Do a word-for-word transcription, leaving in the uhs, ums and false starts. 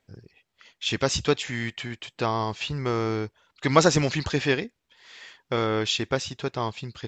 Je sais pas si toi tu, tu, tu as un film. euh, Parce que moi ça c'est mon film préféré. Euh, je sais pas si toi t'as un film préféré.